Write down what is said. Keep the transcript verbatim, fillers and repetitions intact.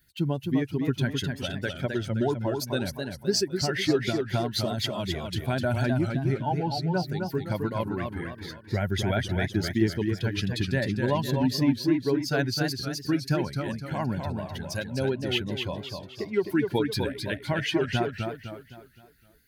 Vehicle protection plan that covers more parts than ever. Visit carshield dot com slash audio to find out how you can pay almost nothing for covered auto repairs. Drivers who activate this vehicle protection today will also receive free roadside assistance, free towing, and car rental options at no additional cost. Get your free quote today at carshield dot com.